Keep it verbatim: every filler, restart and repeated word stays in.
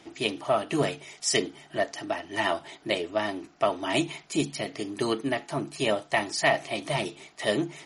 เพียงพอด้วยซึ่งรัฐบาลลาวได้วางเป้าหมายที่จะดึงดูดนักท่องเที่ยวต่างชาติให้ได้ถึง